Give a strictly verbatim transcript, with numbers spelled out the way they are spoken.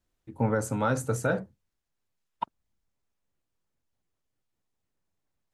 e conversa mais, tá certo?